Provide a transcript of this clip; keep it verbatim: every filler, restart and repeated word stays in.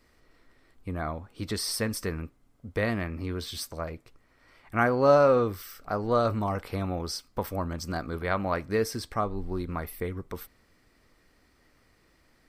you know, he just sensed it in Ben, and he was just like, and I love, I love Mark Hamill's performance in that movie. I'm like, this is probably my favorite performance